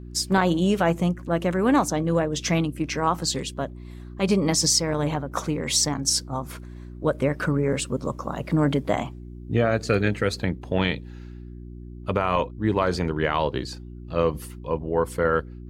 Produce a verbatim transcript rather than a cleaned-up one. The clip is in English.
It's naive, I think, like everyone else. I knew I was training future officers, but I didn't necessarily have a clear sense of what their careers would look like, nor did they. Yeah, it's an interesting point about realizing the realities of, of warfare.